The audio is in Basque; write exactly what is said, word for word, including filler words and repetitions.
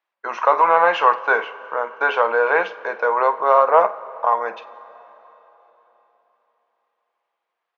Euskalduna naiz sortzez, frantsesa legez eta europearra ametsa.